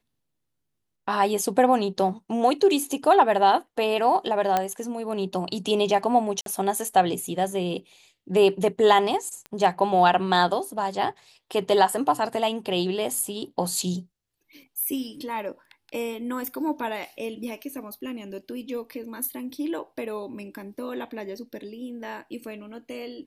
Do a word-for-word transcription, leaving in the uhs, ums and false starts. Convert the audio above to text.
Ay, es súper bonito, muy turístico, la verdad, pero la verdad es que es muy bonito y tiene ya como muchas zonas establecidas de, de, de planes, ya como armados, vaya, que te la hacen pasártela increíble sí o sí. Sí, claro. Eh, no es como para el viaje que estamos planeando tú y yo, que es más tranquilo, pero me encantó, la playa es súper linda y fue en un hotel